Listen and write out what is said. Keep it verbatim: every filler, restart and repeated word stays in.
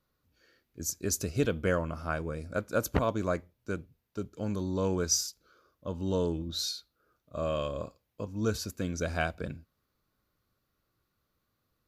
is is to hit a bear on the highway. That that's probably like the the on the lowest of lows uh, of lists of things that happen.